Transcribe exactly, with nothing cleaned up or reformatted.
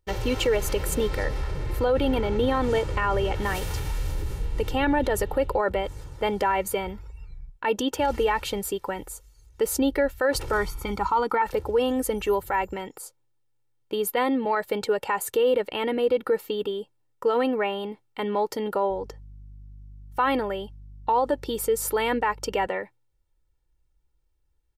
A futuristic sneaker, floating in a neon-lit alley at night. The camera does a quick orbit, then dives in. I detailed the action sequence. The sneaker first bursts into holographic wings and jewel fragments. These then morph into a cascade of animated graffiti, glowing rain, and molten gold. Finally, all the pieces slam back together.